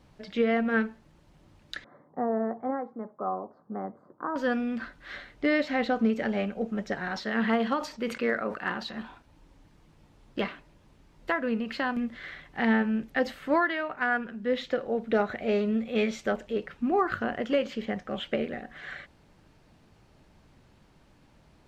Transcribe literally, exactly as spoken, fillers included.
te jammen. Uh, en hij is nep gold met azen. Dus hij zat niet alleen op me te azen. Hij had dit keer ook azen. Ja, daar doe je niks aan. Um, het voordeel aan busten op dag één is dat ik morgen het ladies event kan spelen.